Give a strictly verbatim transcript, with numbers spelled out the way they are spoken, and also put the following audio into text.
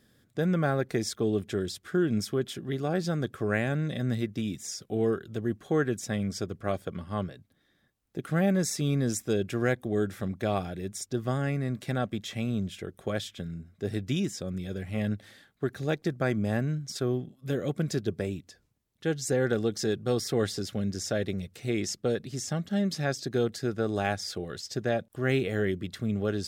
Then the Maliki school of jurisprudence, which relies on the Quran and the Hadiths, or the reported sayings of the Prophet Muhammad. The Quran is seen as the direct word from God. It's divine and cannot be changed or questioned. The Hadiths, on the other hand, were collected by men, so they're open to debate. Judge Zerda looks at both sources when deciding a case, but he sometimes has to go to the last source, to that gray area between what is